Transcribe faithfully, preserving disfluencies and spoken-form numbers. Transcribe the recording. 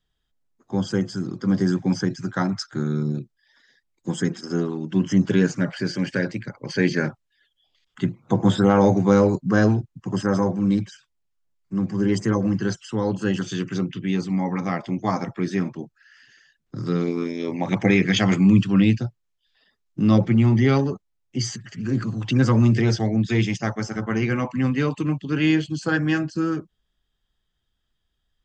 O conceito, também tens o conceito de Kant, que o conceito de- do desinteresse na apreciação estética, ou seja, tipo, para considerar algo belo, belo, para considerar algo bonito, não poderias ter algum interesse pessoal ou desejo, ou seja, por exemplo, tu vias uma obra de arte, um quadro, por exemplo, de uma rapariga que achavas muito bonita, na opinião dele, e se e que tinhas algum interesse ou algum desejo em estar com essa rapariga, na opinião dele, tu não poderias necessariamente